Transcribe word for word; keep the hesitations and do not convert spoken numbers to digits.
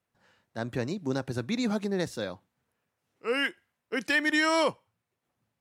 남편이 문 앞에서 미리 확인을 했어요. 에이, 에이 때밀이요.